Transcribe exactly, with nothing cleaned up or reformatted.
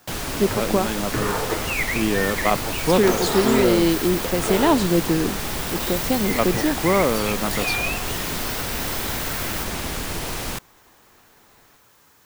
Mais pourquoi? Il n'y en a pas d'autres. Et euh, bah pour toi, parce que le parce contenu que, est, est assez large, il est de, de quoi faire, il bah faut dire. Pourquoi euh, bah parce que